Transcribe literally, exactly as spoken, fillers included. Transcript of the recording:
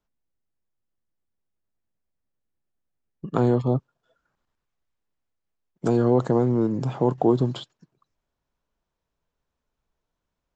ايوه فاهم. ايوه هو كمان من حوار قوته مش...